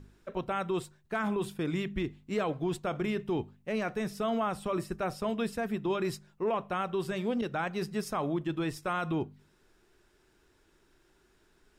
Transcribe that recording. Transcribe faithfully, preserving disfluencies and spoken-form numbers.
Deputados Carlos Felipe e Augusta Brito, em atenção à solicitação dos servidores lotados em unidades de saúde do Estado.